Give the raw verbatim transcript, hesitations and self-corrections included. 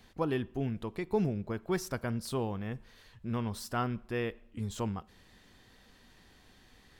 Qual è il punto? Che comunque questa canzone, nonostante, insomma,